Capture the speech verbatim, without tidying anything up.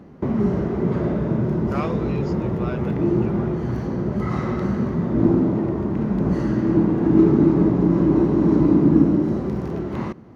How is the climate in Japan?